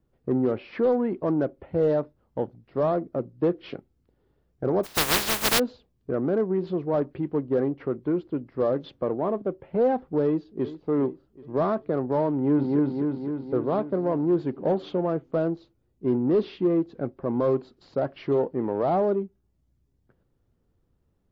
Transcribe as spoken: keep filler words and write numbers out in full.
and you're surely on the path of drug addiction. And what's the reason for this? There are many reasons why people get introduced to drugs, but one of the pathways is through rock and roll music. The rock and roll music also, my friends, initiates and promotes sexual immorality.